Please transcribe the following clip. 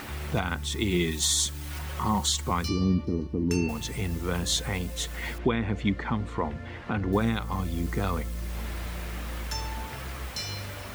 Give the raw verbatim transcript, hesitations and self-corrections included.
that is asked by the angel of the Lord in verse eight. Where have you come from, and where are you going?